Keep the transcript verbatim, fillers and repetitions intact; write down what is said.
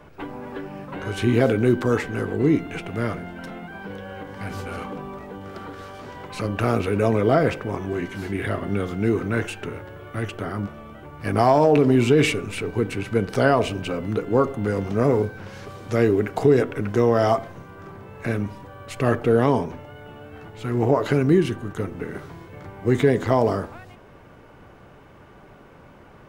Because he had a new person every week, just about it. And uh, sometimes they'd only last one week, and then he'd have another new one next, uh, next time. And all the musicians, which has been thousands of them that work with Bill Monroe, they would quit and go out and start their own. Say, well, what kind of music we couldn't do? We can't call our